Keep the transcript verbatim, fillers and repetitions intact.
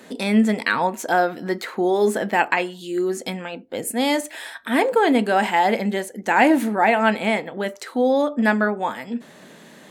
the ins and outs of the tools that I use in my business, I'm going to go ahead and just dive right on in with tool number one.